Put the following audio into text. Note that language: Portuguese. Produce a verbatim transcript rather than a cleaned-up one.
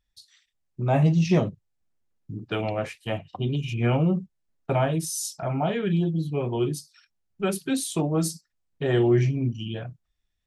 na religião. Então, eu acho que a religião traz a maioria dos valores das pessoas é, hoje em dia.